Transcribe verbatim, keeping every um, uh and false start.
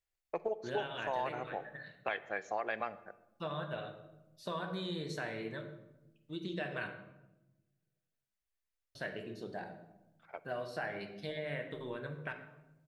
แล้วพวกหรือเราอาพวกซจจะเล่นน้อย อสนะครับผมใส่ใส่ซอสอะไรบ้างครับซอสเหรอซอสนี่ใส่น้ำวิธีการหมักใส่เบกกิ้งโซดาครับเราใส่แค่ตัวน้ำตาล